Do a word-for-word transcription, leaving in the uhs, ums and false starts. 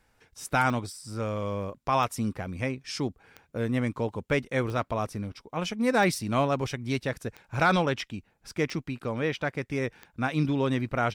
stánok s e, palacinkami, hej, šup, e, neviem koľko, päť eur za palacinočku. Ale však nedaj si, no, lebo však dieťa chce hranolečky s kečupíkom, vieš, také tie na indulone vypráž,